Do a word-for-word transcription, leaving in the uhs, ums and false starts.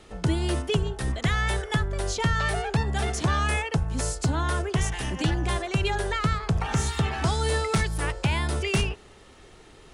Baby, but I'm not the child. I'm tired of your stories. I think I believe your lies. All your words are empty.